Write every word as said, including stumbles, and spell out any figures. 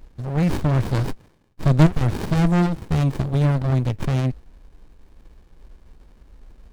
resources. So there are several things that we are going to change